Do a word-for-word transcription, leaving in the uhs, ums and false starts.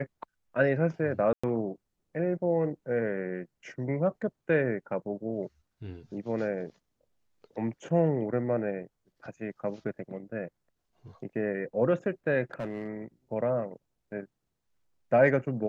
아니, 사실 나도 일본에 중학교 때 가보고 음, 이번에 엄청 오랜만에 다시 가보게 된 건데 이게 어렸을 때 간 거랑 이제 나이가 좀